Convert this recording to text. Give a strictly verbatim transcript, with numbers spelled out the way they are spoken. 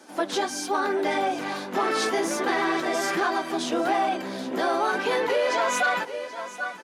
For just one day, watch this madness, colorful charade. No one can be just like